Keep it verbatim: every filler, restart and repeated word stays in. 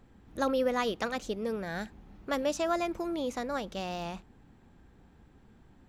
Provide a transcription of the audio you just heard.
เรามีเวลาอีกตั้งอาทิตย์หนึ่งนะมันไม่ใช่ว่าเล่นพรุ่งนี้ซะหน่อยแก